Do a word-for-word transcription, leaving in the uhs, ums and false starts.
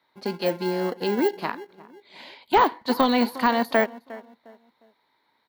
to give you a recap. Yeah, just want to kind of start